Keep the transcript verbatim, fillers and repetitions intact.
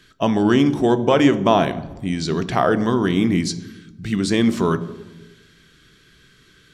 a Marine Corps buddy of mine. He's a retired Marine. He's he was in for